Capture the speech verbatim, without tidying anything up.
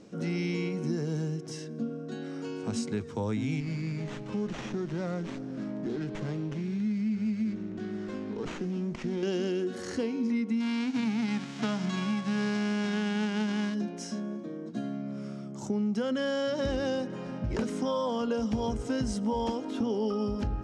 دیدت فصل پاییز پر شده از دلتنگی، واسه این که خیلی دیر فهمیدت. خوندن یه فال حافظ با تو